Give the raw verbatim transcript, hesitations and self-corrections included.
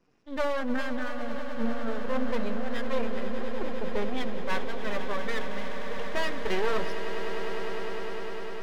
No, no, no, no rompe ninguna regla. Yo creo que tenía mi papá para ponerme. Está entre dos.